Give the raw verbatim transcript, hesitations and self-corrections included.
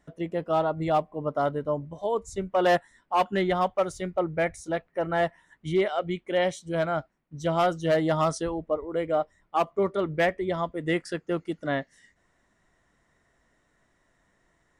तरीक़ेकार अभी आपको बता देता हूँ, बहुत सिंपल है। आपने यहाँ पर सिंपल बेट सेलेक्ट करना है। ये अभी क्रैश जो है ना, जहाज़ जो है यहाँ से ऊपर उड़ेगा। आप टोटल बेट यहाँ पे देख सकते हो कितना है।